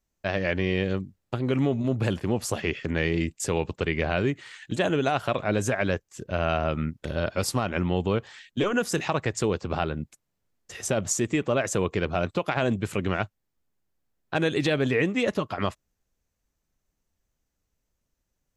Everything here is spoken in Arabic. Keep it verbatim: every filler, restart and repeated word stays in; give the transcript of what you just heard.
يعني خلينا نقول مو مو بهلثي، مو بصحيح انه يتسوى بالطريقه هذه. الجانب الاخر على زعله عثمان على الموضوع، لو نفس الحركه تسوت بهالاند، حساب السيتي طلع سوى كذا بهالاند، توقع هالاند بيفرق معه؟ انا الاجابه اللي عندي اتوقع ما